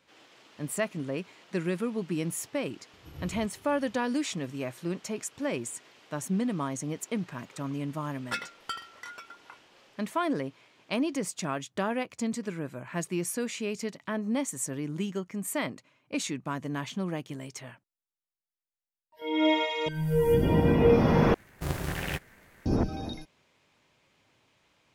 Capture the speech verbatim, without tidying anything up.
And secondly, the river will be in spate, and hence further dilution of the effluent takes place, thus minimising its impact on the environment. And finally, any discharge direct into the river has the associated and necessary legal consent issued by the national regulator.